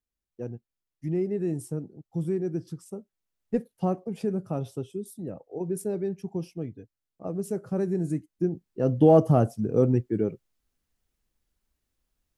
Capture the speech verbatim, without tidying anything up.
Yani güneyine de insan, kuzeyine de çıksan hep farklı bir şeyle karşılaşıyorsun ya. O mesela benim çok hoşuma gidiyor. Abi mesela Karadeniz'e gittin ya, doğa tatili örnek veriyorum.